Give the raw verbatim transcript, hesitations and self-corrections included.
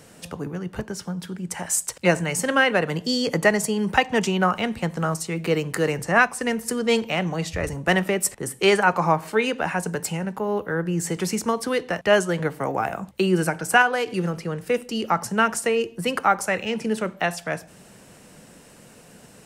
but we really put this one to the test. It has niacinamide, vitamin E, adenosine, pycnogenol, and panthenol, so you're getting good antioxidant, soothing, and moisturizing benefits. This is alcohol-free, but has a botanical, herby, citrusy smell to it that does linger for a while. It uses octisalate, uvinol T one fifty, oxinoxate, zinc oxide, and tinosorb S for